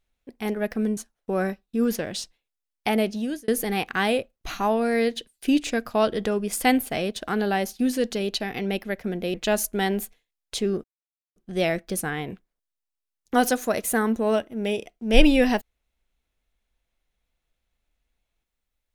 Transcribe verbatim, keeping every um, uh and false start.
and recommends for users. And it uses an A I-powered feature called Adobe Sensei to analyze user data and make recommended adjustments to their design. Also, for example, may, maybe you have